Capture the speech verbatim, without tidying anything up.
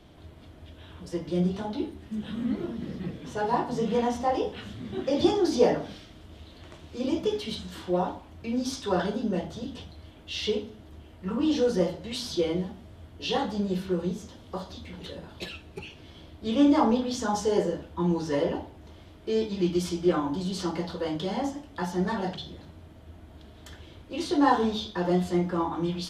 Vous êtes bien détendu? Ça va? Vous êtes bien installé? Eh bien, nous y allons. Il était une fois une histoire énigmatique chez Louis-Joseph Bussienne, jardinier fleuriste, horticulteur. Il est né en mille huit cent seize en Moselle et il est décédé en mille huit cent quatre-vingt-quinze à Saint-Mars-la-Pile. Il se marie à vingt-cinq ans en mille huit